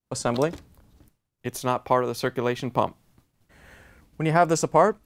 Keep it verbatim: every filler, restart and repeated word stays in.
assembly. It's not part of the circulation pump. When you have this apart,